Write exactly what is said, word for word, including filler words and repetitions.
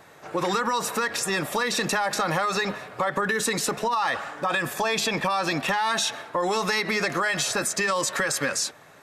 Well, the Liberals fixed the inflation tax on housing by producing supply, not inflation causing cash, or will they be the Grinch that steals Christmas?